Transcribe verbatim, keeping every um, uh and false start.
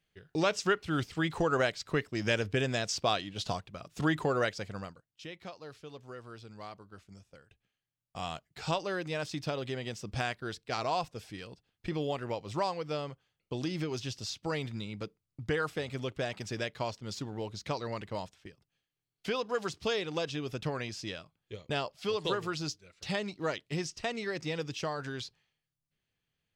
Let's rip through three quarterbacks quickly that have been in that spot you just talked about. Three quarterbacks I can remember. Jay Cutler, Phillip Rivers, and Robert Griffin the third. Uh, Cutler in the N F C title game against the Packers got off the field. People wondered what was wrong with him. Believe it was just a sprained knee, but Bear fan could look back and say that cost him a Super Bowl because Cutler wanted to come off the field. Phillip Rivers played allegedly with a torn A C L. Yeah. Now, Phillip well, Rivers is ten right. His tenure at the end of the Chargers